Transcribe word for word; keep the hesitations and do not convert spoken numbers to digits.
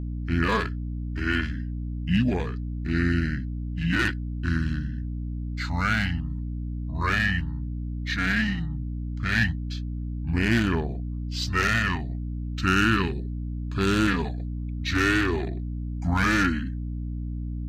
A I, A, E Y, A, E A, A. Train, rain, chain, paint, mail, snail, tail, pale, jail, gray.